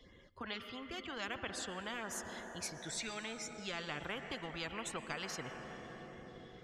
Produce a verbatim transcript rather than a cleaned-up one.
con el fin de ayudar a personas, instituciones y a la red de gobiernos locales en